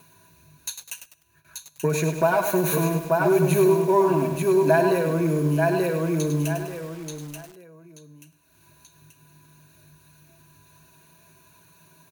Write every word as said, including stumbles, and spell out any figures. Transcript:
Òṣùpá funfun lójú oòrùn lálẹ́ orí omi lálẹ́ orí omi lálẹ́ orí omi lálẹ́ orí omi.